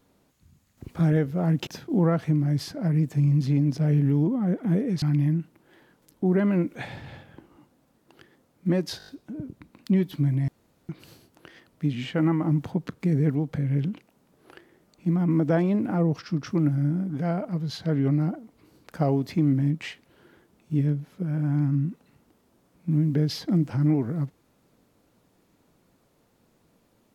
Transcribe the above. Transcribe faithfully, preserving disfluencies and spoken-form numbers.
Բարև արքիդ ուրախ եմ այս արիթը ինձ ինձայլու այս անեն ուրեմն մեծ նյութ մնե բիժշանամ ամփոփ գերու պերել հիմա մդային առողջությունը գա ավսարյոնա քաութի մեջ եւ նույնպես ընդհանուր